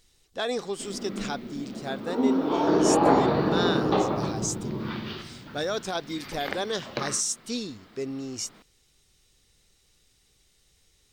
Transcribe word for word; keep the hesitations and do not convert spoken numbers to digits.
در این خصوص که تبدیل کردن نیستی محض به هستی و یا تبدیل کردن هستی به نیستی